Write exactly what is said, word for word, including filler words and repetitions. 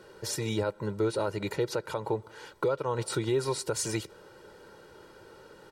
sie hat eine bösartige Krebserkrankung, gehört noch nicht zu Jesus, dass sie sich